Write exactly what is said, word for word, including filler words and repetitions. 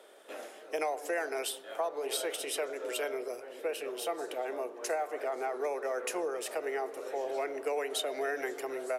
In all fairness, probably sixty, seventy percent of the, especially in the summertime, of traffic on that road are tourists coming out the four oh one, going somewhere and then coming back.